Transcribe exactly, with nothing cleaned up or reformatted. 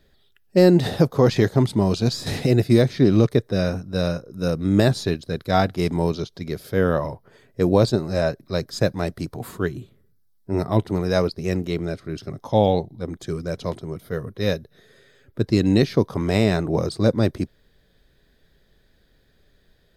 And, of course, here comes Moses. And if you actually look at the, the, the message that God gave Moses to give Pharaoh, it wasn't that, like, set my people free. And ultimately, that was the end game, and that's what he was going to call them to, and that's ultimately what Pharaoh did. But the initial command was, let my people